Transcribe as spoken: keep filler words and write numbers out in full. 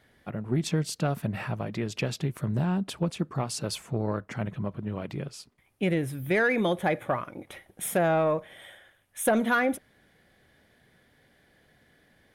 How to research stuff and have ideas gestate from that? What's your process for trying to come up with new ideas? It is very multi-pronged. So sometimes